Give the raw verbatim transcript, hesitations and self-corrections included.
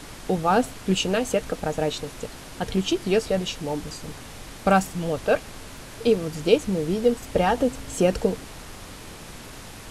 у вас включена сетка прозрачности. Отключить ее следующим образом. Просмотр. И вот здесь мы видим спрятать сетку